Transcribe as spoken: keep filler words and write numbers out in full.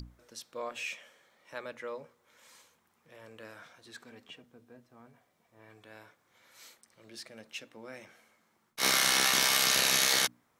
This Bosch hammer drill, and uh, I just got to chip a bit on, and uh, I'm just going to chip away.